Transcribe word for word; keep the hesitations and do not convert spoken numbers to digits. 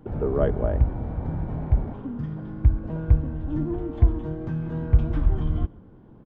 the right way.